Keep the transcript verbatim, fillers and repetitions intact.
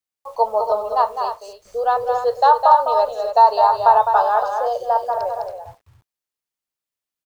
como dominante durante su etapa universitaria para pagarse la carrera.